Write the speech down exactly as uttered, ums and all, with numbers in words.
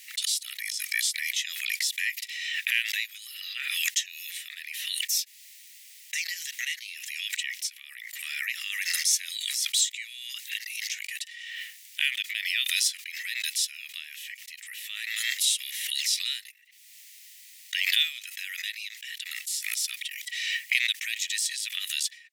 Studies of this nature will expect, and they will allow too, for many faults. They know that many of the objects of our inquiry are in themselves obscure and intricate, and that many others have been rendered so by affected refinements or false learning. They know that there are many impediments in the subject, in the prejudices of others,